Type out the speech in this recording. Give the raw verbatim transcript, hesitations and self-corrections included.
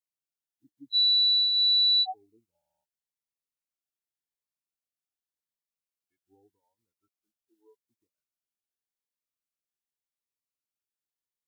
rolled on ever since the world began.